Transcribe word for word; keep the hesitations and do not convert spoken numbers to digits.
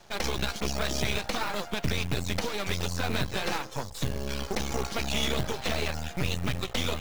Csodásos mesélet válasz, mert létezik olyan, még a szemeddel láthatsz. Úgy fogd meg híradók helyet, nézd meg, hogy